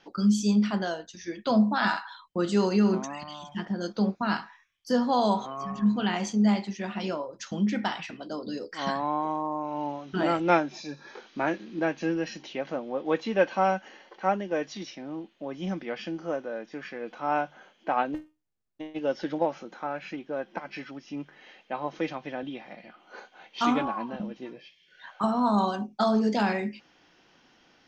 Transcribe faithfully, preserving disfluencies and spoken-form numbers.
更新它的就是动画，我就又追了一下哦它的动画，最后好像是后哦来现在就是还有重制版什么的，我都有看。哦，那对，那是蛮，那真的是铁粉。我我记得他他那个剧情，我印象比较深刻的就是他打那那个最终 BOSS，他是一个大蜘蛛精，然后非常非常厉害，然后是一个男的，哦我记得是。哦哦，有点儿